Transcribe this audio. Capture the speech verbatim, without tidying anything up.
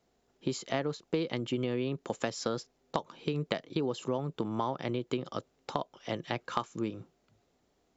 His aerospace engineering professors taught him that it was wrong to mount anything atop an aircraft wing.